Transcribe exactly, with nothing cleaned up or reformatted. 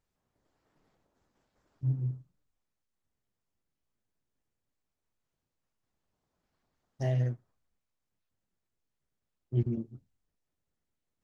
É, uhum.